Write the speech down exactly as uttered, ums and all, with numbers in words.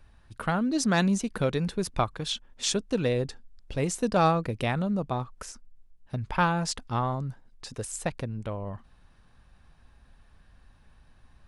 He crammed as many as he could into his pocket, shut the lid, placed the dog again on the box, and passed on to the second door.